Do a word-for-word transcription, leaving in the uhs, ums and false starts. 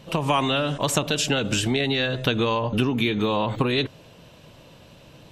Ostateczne brzmienie tego drugiego projektu.